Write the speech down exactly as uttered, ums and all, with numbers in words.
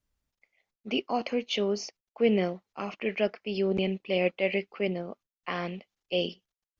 The author chose Quinnell after rugby union player Derek Quinnell and A.